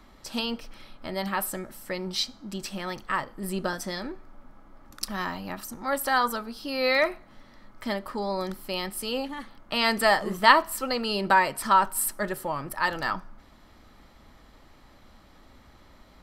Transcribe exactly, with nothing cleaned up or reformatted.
tank, and then has some fringe detailing at the bottom. Uh, you have some more styles over here, kind of cool and fancy. And uh, that's what I mean by tots or deformed. I don't know.